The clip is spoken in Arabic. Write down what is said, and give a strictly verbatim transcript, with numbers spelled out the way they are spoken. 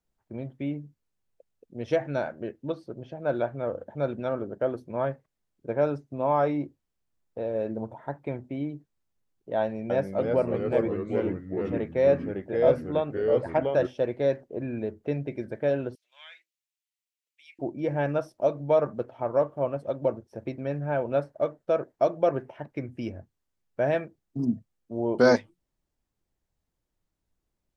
مين فيه؟ مش احنا بص، مش احنا اللي احنا احنا اللي بنعمل الذكاء الاصطناعي. الذكاء الاصطناعي آه، اللي متحكم فيه يعني ناس اكبر مننا بكتير، وشركات اصلا. حتى الشركات اللي بتنتج الذكاء الاصطناعي في فوقيها ناس اكبر بتحركها، وناس اكبر بتستفيد منها، وناس اكتر اكبر بتتحكم فيها. فاهم؟ مم. و... فاهم.